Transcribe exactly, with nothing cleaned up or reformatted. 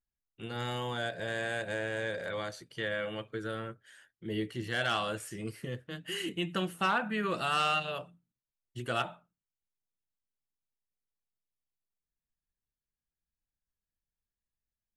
Não, é, é, é- eu acho que é uma coisa meio que geral, assim. Então, Fábio, ah, diga lá.